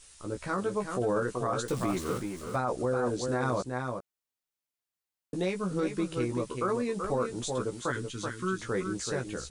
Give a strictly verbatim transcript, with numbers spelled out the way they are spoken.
On the count of a four, across the beaver, about where it is now. The neighborhood became of early importance to the French as a fur trading center.